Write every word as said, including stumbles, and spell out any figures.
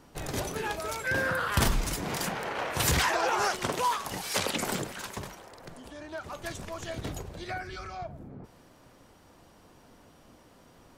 Üzerine ateş boca edin. İlerliyorum.